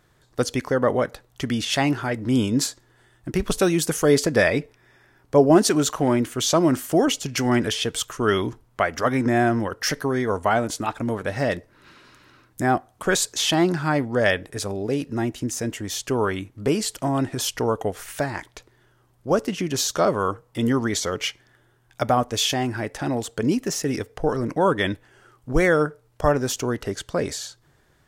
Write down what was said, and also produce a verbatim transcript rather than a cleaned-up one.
Let's be clear about what to be shanghaied means, and people still use the phrase today, but once it was coined for someone forced to join a ship's crew by drugging them or trickery or violence knocking them over the head. Now, Chris, Shanghai Red is a late nineteenth century story based on historical fact. What did you discover in your research about the Shanghai tunnels beneath the city of Portland, Oregon, where part of the story takes place?